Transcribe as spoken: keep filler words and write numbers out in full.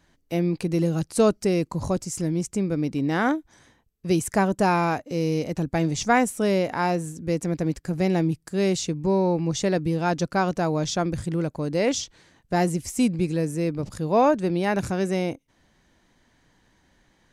הם כדי לרצות כוחות אסלאמיסטים במדינה, והזכרת את אלפיים שבע עשרה, אז בעצם אתה מתכוון למקרה שבו מושל הבירה ג'קרטה הוא אשם בחילול הקודש, ואז הפסיד בגלל זה בבחירות, ומיד אחרי זה